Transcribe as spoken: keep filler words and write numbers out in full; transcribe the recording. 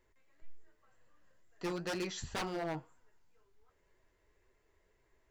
ты удалишь само